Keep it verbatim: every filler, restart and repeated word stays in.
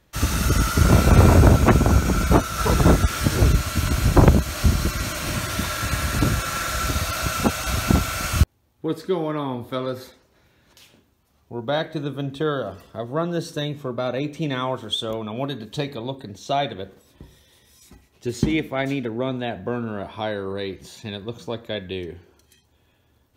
What's going on, fellas? We're back to the Ventura. I've run this thing for about eighteen hours or so, and I wanted to take a look inside of it to see if I need to run that burner at higher rates, and it looks like I do.